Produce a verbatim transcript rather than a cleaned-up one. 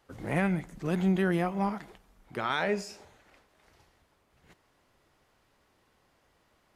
Man, legendary outlaw. Guys.